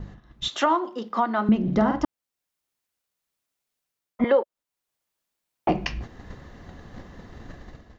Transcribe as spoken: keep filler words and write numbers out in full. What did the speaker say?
Strong economic data look